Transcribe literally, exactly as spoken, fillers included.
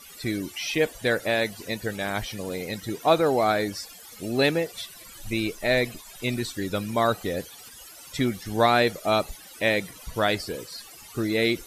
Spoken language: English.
to ship their eggs internationally and to otherwise limit the egg industry, the market, to drive up egg prices, create